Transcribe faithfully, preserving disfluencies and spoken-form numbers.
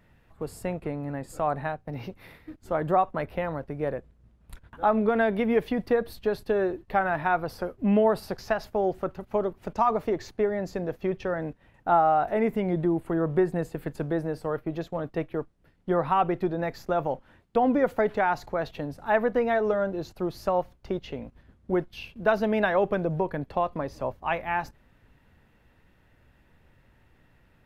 was sinking and I saw it happening, so I dropped my camera to get it. I'm gonna give you a few tips just to kind of have a su more successful photo photo photography experience in the future, and uh, anything you do for your business, if it's a business or if you just want to take your your hobby to the next level. Don't be afraid to ask questions. Everything I learned is through self-teaching, which doesn't mean I opened a book and taught myself. I asked